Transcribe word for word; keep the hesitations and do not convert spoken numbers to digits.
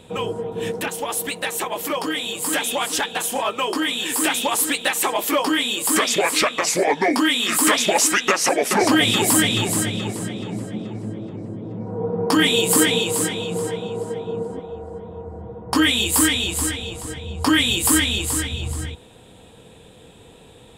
No, that's what I spit, that's how I flow. Grease, that's what I chat, that's what I know. Grease, that's what I spit, that's how I flow. Grease, that's what I chat, that's what I know. Grease, that's what I spit, that's how I flow. Grease, grease, grease, grease, grease, grease, grease, grease.